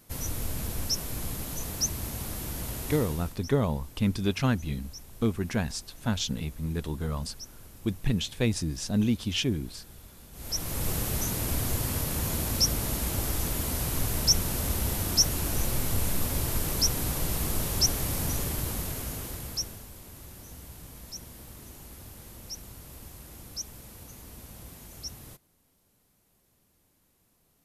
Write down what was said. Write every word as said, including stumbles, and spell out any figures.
Girl after girl came to the tribune, overdressed, fashion-aping little girls, with pinched faces and leaky shoes.